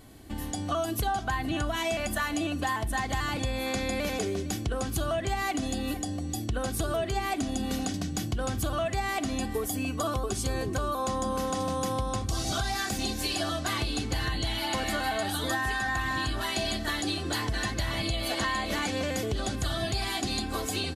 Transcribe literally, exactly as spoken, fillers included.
ohun tí ó bá ní wáyé ta nígbà tá dáyé ló ń torí ẹni ló ń torí ẹni ló ń torí ẹni kò sí bó ṣe tó. kò tó yá sí tí ó bá ìdálẹ̀ ohun tí ó bá ní wáyé ta nígbà tá dáyé ló ń torí ẹni kò sí.